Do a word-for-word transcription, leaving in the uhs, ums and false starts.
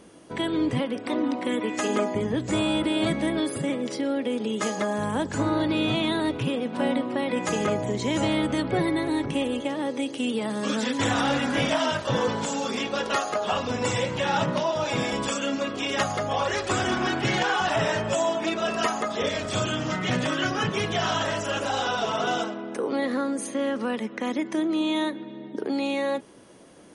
धड़कन धड़कन करके दिल तेरे दिल से जोड़ लिया, खोने आंखें पढ़ पढ़ के तुझे विर्द बना के याद किया। तुझे प्यार दिया तो तू ही बता, हमने क्या कोई जुर्म किया, और जुर्म किया है तो भी बता, ये जुर्म के जुर्म की क्या है सजा। तुम्हें हमसे बढ़कर दुनिया दुनिया